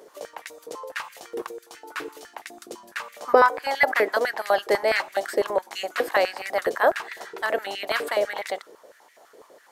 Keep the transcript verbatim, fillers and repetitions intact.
ബാക്കിയുള്ള ബ്രെഡും ഇതുപോലെ തന്നെ എഗ് മിക്സിൽ മുക്കിയിട്ട് ഫ്രൈ ചെയ്തെടുക്കാം. ഒരു മീഡിയം ഫ്ലെയിമിലിട്ടിട്ട്